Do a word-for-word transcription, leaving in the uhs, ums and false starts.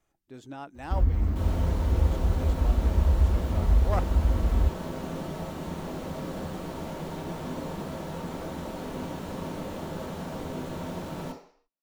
does not now mean this Monday.